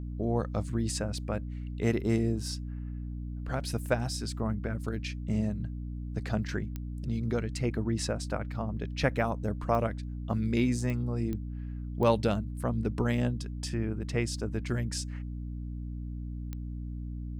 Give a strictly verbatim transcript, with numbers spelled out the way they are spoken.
or of recess, but it is perhaps the fastest growing beverage in the country. And you can go to take a recess dot com to check out their product. Amazingly well done, from the brand to the taste of the drinks.